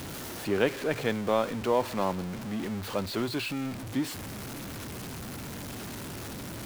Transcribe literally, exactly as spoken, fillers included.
direkt erkennbar in Dorfnamen wie im Französischen bis